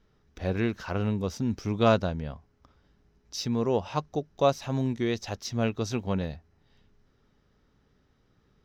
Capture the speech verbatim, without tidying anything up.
배를 가르는 것은 불가하다며 침으로 학곡과 사문교에 자침할 것을 권해